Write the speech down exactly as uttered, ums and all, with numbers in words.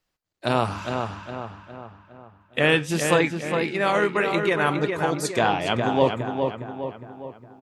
Oh, oh, oh, oh, oh. And it's just and like, it's just like, you know, everybody, again, I'm the Colts guy. I'm the local.